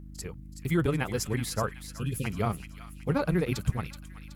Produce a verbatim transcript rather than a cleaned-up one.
to. If you were building that list, where do you start? Where do you define young? What about under the age of twenty?